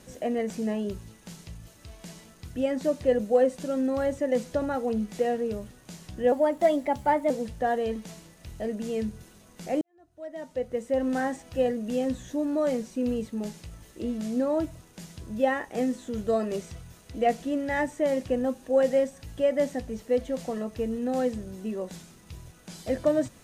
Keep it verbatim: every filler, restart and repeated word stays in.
en el Sinaí. Pienso que el vuestro no es el estómago interior, revuelto e incapaz de gustar el, el bien. Él no puede apetecer más que el bien sumo en sí mismo, y no ya en sus dones. De aquí nace el que no puedes quede satisfecho con lo que no es Dios. El conocimiento